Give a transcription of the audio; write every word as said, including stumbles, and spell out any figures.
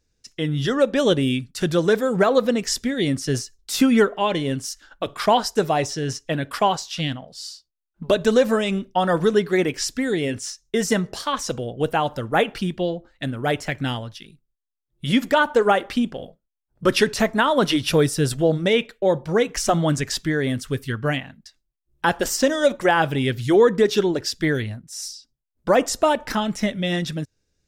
in your ability to deliver relevant experiences to your audience across devices and across channels. But delivering on a really great experience is impossible without the right people and the right technology. You've got the right people, but your technology choices will make or break someone's experience with your brand. At the center of gravity of your digital experience, Brightspot Content Management